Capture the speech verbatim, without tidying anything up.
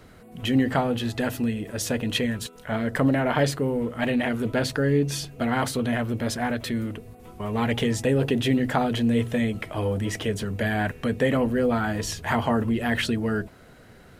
Junior college is definitely a second chance. Uh, coming out of high school, I didn't have the best grades, but I also didn't have the best attitude. Well, a lot of kids, they look at junior college and they think, oh, these kids are bad, but they don't realize how hard we actually work.